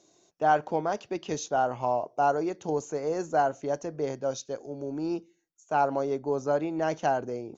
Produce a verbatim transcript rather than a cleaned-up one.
در کمک به کشورها برای توسعه ظرفیت بهداشت عمومی سرمایه‌گذاری نکرده‌ایم.